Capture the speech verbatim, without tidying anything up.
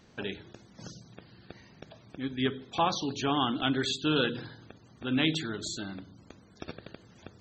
The Apostle John understood the nature of sin.